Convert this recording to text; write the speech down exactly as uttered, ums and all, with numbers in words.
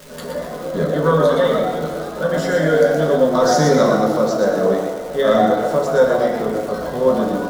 You rose again. Let me show you another one. I've seen that on the first day of the week. Yeah. Um, the first day of the week of, of Claude and